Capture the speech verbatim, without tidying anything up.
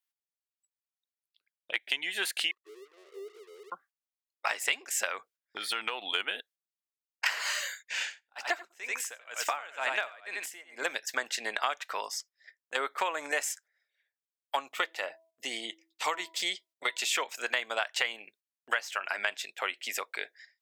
Like, can you just keep... I think so. Is there no limit? I don't, I don't think, think so. As, as far as, as I know, I didn't see any limits mentioned in articles. They were calling this, on Twitter, the Toriki, which is short for the name of that chain restaurant I mentioned, Torikizoku.